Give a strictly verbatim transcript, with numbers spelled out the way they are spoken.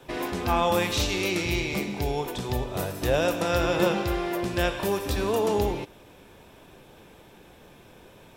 aweshi kutu adama na kutu